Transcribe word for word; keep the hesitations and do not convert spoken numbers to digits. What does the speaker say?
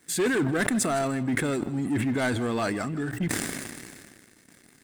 considered reconciling because if you guys were a lot younger.